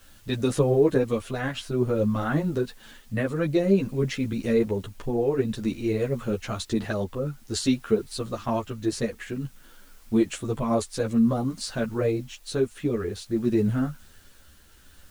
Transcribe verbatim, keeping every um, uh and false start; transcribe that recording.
Did the thought ever flash through her mind that never again would she be able to pour into the ear of her trusted helper the secrets of the heart of deception, which for the past seven months had raged so furiously within her?